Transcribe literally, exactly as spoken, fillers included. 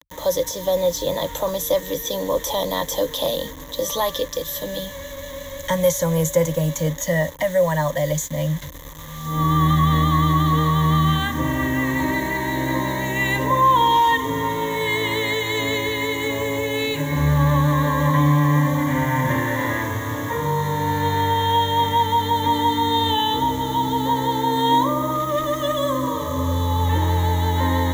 positive energy, and I promise everything will turn out okay, just like it did for me. And this song is dedicated to everyone out there listening.